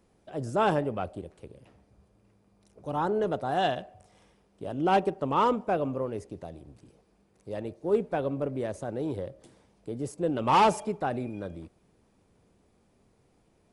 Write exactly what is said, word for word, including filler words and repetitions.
अज्जा हैं जो बाकी रखे गए हैं। कुरान ने बताया है कि अल्लाह के तमाम पैगंबरों ने इसकी तालीम दी है, यानी कोई पैगंबर भी ऐसा नहीं है कि जिसने नमाज की तालीम न दी।